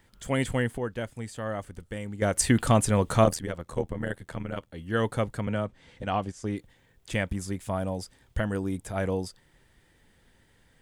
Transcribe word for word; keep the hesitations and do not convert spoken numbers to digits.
twenty twenty-four definitely started off with a bang. We got two Continental Cups. We have a Copa America coming up, a Euro Cup coming up, and obviously Champions League finals, Premier League titles.